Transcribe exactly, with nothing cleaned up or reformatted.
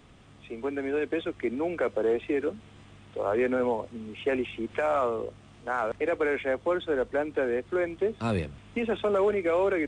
cincuenta millones de pesos que nunca aparecieron, todavía no hemos iniciado licitado, nada. Era para el refuerzo de la planta de efluentes. Ah, bien. Y esas son las únicas obras que